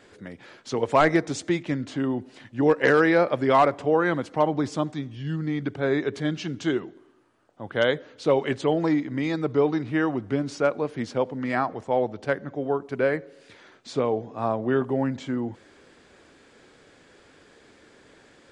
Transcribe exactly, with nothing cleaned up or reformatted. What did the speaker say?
me. So if I get to speak into your area of the auditorium, it's probably something you need to pay attention to. Okay? So it's only me in the building here with Ben Setliff. He's helping me out with all of the technical work today. So uh, we're going to